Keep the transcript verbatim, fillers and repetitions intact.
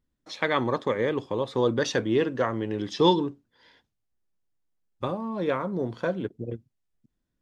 مش حاجة عن مراته وعياله، خلاص هو الباشا بيرجع من الشغل. اه يا عم ومخلف.